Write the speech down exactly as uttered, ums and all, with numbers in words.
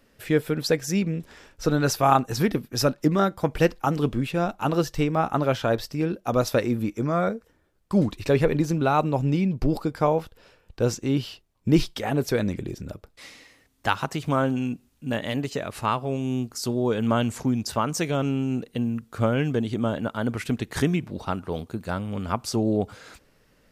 vier, fünf, sechs, sieben, sondern es waren, es wirklich, es waren immer komplett andere Bücher, anderes Thema, anderer Schreibstil, aber es war irgendwie immer gut. Ich glaube, ich habe in diesem Laden noch nie ein Buch gekauft, das ich nicht gerne zu Ende gelesen habe. Da hatte ich mal eine ähnliche Erfahrung, so in meinen frühen Zwanzigern in Köln bin ich immer in eine bestimmte Krimi-Buchhandlung gegangen und habe so